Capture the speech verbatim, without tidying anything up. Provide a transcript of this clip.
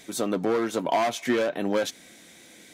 It was on the borders of Austria and West